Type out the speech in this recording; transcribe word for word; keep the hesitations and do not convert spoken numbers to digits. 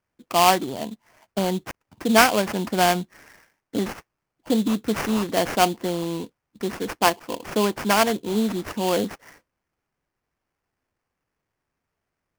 guardian, and to not listen to them is can be perceived as something disrespectful. So it's not an easy choice